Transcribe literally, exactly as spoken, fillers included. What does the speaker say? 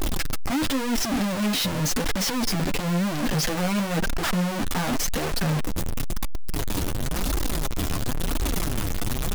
After recent renovations, the facility became known as the Rainwood Performing Arts Theatre.